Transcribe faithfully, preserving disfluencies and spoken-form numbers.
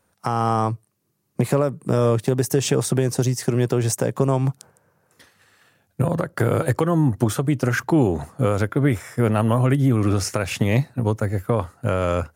A Michale, chtěl byste ještě o sobě něco říct, kromě toho, že jste ekonom? No tak ekonom působí trošku, řekl bych, na mnoho lidí strašně, nebo tak jako